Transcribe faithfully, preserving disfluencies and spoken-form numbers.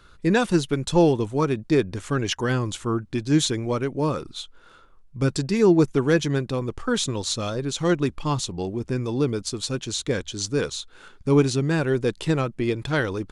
Enough has been told of what it did to furnish grounds for deducing what it was, but to deal with the regiment on the personal side is hardly possible within the limits of such a sketch as this, though it is a matter that cannot be entirely